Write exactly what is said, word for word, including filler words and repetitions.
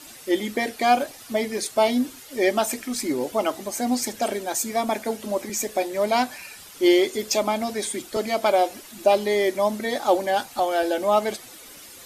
El Hipercar Made in Spain eh, más exclusivo. Bueno, como sabemos, esta renacida marca automotriz española eh, echa mano de su historia para darle nombre a, una, a una, la nueva versión